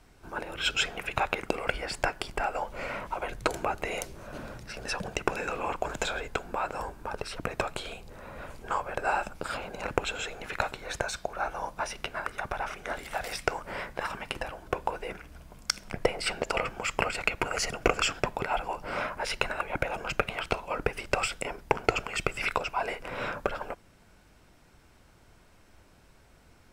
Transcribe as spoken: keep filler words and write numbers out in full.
Vale, eso significa que el dolor ya está quitado. A ver, túmbate. ¿Sientes algún tipo de dolor cuando estás así tumbado? Vale, si aprieto aquí. No, ¿verdad? Genial, pues eso significa que ya estás curado. Así que nada, ya para finalizar esto, déjame quitar un poco de tensión de todos los músculos, ya que puede ser un proceso un poco largo. Así que nada, voy a pegar unos pequeños golpecitos en puntos muy específicos, ¿vale? Por ejemplo,